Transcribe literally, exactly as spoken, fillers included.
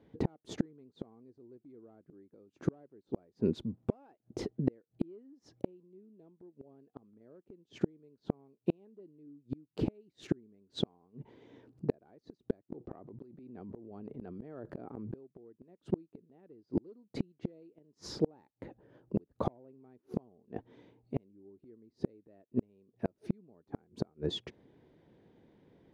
The top streaming song is Olivia Rodrigo's Driver's License, but there is a new number one American streaming song and a new U K streaming song that I suspect will probably be number one in America on Billboard next week, and that is Little T J and Slack with Calling My Phone. And you will hear me say that name a few more times on this channel.